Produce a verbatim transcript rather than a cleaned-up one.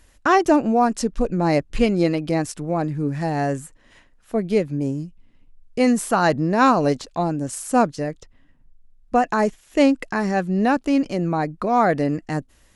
I don't want to put my opinion against one who has, forgive me, inside knowledge on the subject, but I think I have nothing in my garden at